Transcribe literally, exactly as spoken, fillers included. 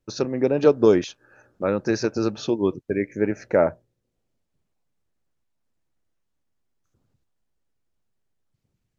Se eu não me engano, é dia dois, mas não tenho certeza absoluta, teria que verificar.